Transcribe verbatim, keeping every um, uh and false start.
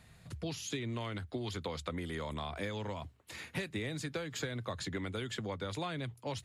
pussiin noin kuusitoista miljoonaa euroa. Heti ensi töikseen kaksikymmentäyksivuotias Laine osti